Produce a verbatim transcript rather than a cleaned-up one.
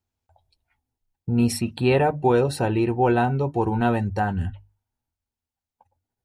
Ni siquiera puedo salir volando por una ventana.